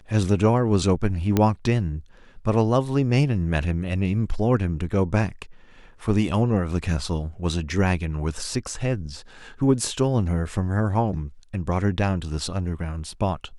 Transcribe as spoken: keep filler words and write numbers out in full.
As the door was open, he walked in, but a lovely maiden met him and implored him to go back, for the owner of the castle was a dragon with six heads, who had stolen her from her home and brought her down to this underground spot.